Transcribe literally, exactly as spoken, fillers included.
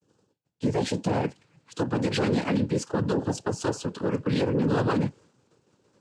Китай считает, что поддержание олимпийского духа способствует урегулированию глобальных